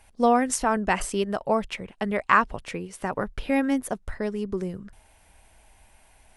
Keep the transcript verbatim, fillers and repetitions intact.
Lawrence found Bessie in the orchard under apple trees that were pyramids of pearly bloom.